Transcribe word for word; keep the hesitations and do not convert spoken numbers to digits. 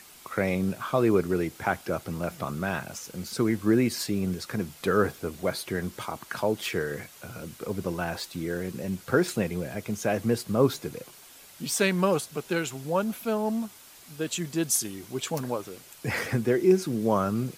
Crane, Hollywood really packed up and left en masse. And so we've really seen this kind of dearth of Western pop culture uh, over the last year. And, and personally, anyway, I can say I've missed most of it. You say most, but there's one film that you did see. Which one was it? There is one.